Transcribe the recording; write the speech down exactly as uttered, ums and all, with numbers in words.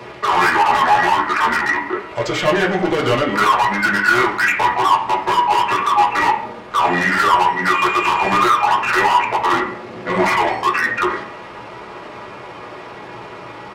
আচ্ছা স্বামী এখন কোথায় জানেন?